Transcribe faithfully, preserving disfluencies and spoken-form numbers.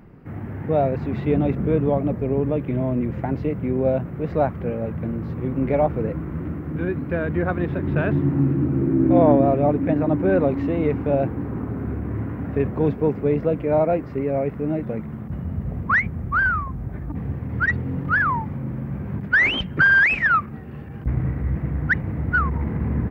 Well, as you see a nice bird walking up the road, like, you know, and you fancy it, you uh, whistle after it, like, and see who can get off with it. Do, it, uh, do you have any success? Oh, well, it all depends on the bird, like, see, if, uh, if it goes both ways, like, you're alright, see, you're alright for the night, like.